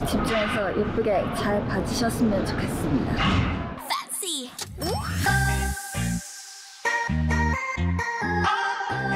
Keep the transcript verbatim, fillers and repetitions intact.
집중해서 예쁘게 잘 봐주셨으면 좋겠습니다. Fancy.